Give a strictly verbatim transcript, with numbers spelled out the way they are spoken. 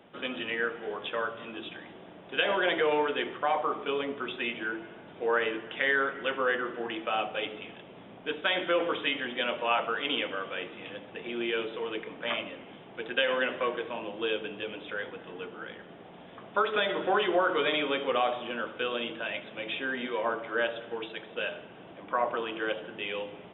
Engineer for Chart Industry. Today we're going to go over the proper filling procedure for a CARE Liberator forty-five base unit. This same fill procedure is going to apply for any of our base units, the Helios or the Companion, but today we're going to focus on the Lib and demonstrate with the Liberator. First thing, before you work with any liquid oxygen or fill any tanks, make sure you are dressed for success and properly dressed to deal